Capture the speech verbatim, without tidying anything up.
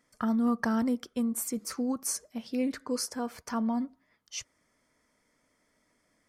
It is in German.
Anorganik-Instituts erhielt Gustav Tammann